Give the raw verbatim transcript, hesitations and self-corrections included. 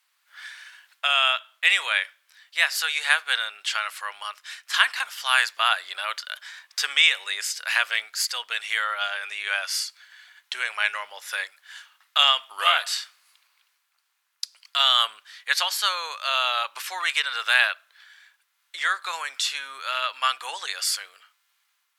Uh, anyway, yeah, so you have been in China for a month. Time kind of flies by, you know, to, to me at least, having still been here uh, in the U S doing my normal thing. Um, right. But, um, it's also, uh, before we get into that, you're going to uh, Mongolia soon.